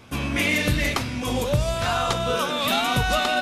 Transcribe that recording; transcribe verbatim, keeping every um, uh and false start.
milikmu.